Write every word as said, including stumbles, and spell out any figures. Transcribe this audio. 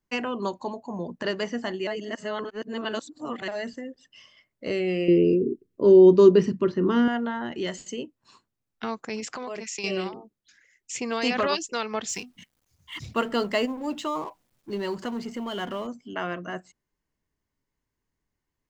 pero no como como tres veces al día y la semana me los ahorré a veces, eh, o dos veces por semana y así, Ok, es como que si porque no, si no hay sí, porque, arroz, no almorcé. porque aunque hay mucho y me gusta muchísimo el arroz, la verdad